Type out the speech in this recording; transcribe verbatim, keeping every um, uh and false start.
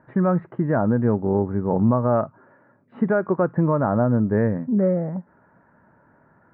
실망시키지 않으려고 그리고 엄마가 싫어할 것 같은 건 안 하는데 네.